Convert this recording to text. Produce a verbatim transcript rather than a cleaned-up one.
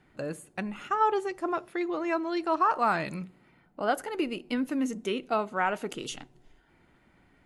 this, and how does it come up frequently on the legal hotline? Well, that's going to be the infamous date of ratification.